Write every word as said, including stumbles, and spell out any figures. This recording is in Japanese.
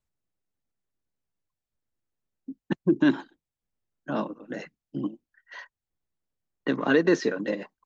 なるほどね。うん、でもあれですよね。